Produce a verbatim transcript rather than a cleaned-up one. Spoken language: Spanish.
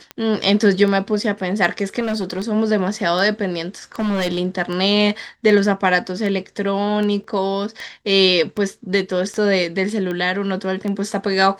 Mm, Entonces yo me puse a pensar que es que nosotros somos demasiado dependientes como del internet, de los aparatos electrónicos, eh, pues de todo esto de- del celular, uno todo el tiempo está pegado